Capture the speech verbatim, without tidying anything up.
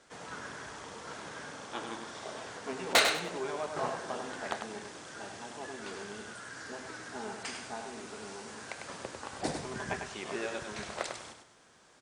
อย่างที่ผมให้ดูแล้วว่าตอนตอนเราแต่งเนี่ยหลายครั้งก็ต้องอยู่ตรงนี้แล้วที่ซ้ายต้องอยู่ตรงนี้มันต้องไปขีดเยอะแล้วตรงนี้